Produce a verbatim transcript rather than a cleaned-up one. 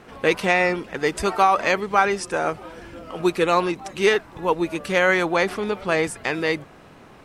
They came and they took all everybody's stuff. We could only get what we could carry away from the place, and they